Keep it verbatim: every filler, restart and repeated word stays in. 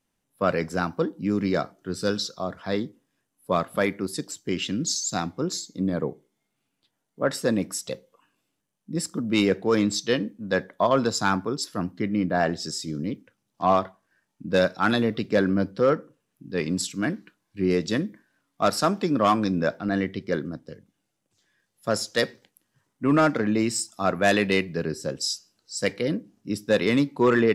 For example, urea results are high for five to six patients samples in a row. What's the next step? This could be a coincidence that all the samples from kidney dialysis unit or the analytical method, the instrument, reagent, or something wrong in the analytical method. First step, do not release or validate the results. Second, is there any correlated